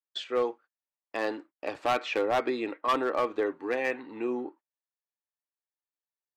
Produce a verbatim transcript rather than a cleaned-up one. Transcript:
Maestro and Efat Sharabi in honor of their brand new